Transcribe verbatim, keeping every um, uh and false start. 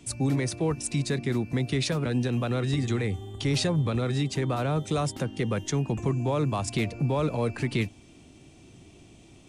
School में sports teacher के रूप में केशव रंजन बनर्जी जुड़े। केशव बनर्जी छह बारह क्लास तक के बच्चों को फुटबॉल, बास्केटबॉल और क्रिकेट